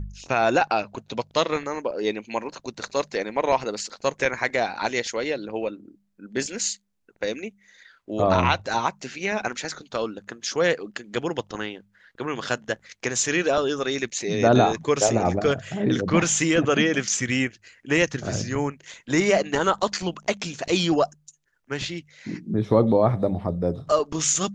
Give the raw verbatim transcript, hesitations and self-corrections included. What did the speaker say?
فلا كنت بضطر ان انا ب... يعني في مرات كنت اخترت، يعني مره واحده بس اخترت يعني حاجه عاليه شويه اللي هو ال- البيزنس، فاهمني. اه. وقعدت قعدت فيها، انا مش عايز كنت اقول لك، كنت شويه كان جابوا لي بطانيه، جابوا لي مخده، كان السرير يقدر يقلب س... دلع الكرسي دلع الك... بقى، ايوه ده. الكرسي يقدر يقلب سرير، ليا أيوة. تلفزيون، ليا ان انا اطلب اكل في اي وقت، ماشي. مش وجبة واحدة محددة. آه، بالظبط.